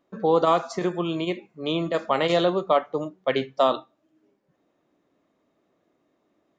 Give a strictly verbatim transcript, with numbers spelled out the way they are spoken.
போதாச் சிறுபுல்நீர் நீண்ட பனையளவு காட்டும் படித்தால்